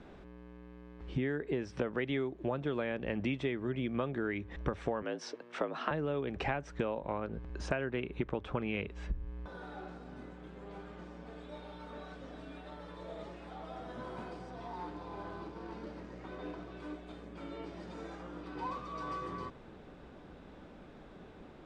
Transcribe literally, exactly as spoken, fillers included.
Here is the Radio Wonderland and D J Rudy Mungery performance from High-Low in Catskill on Saturday, April twenty-eighth.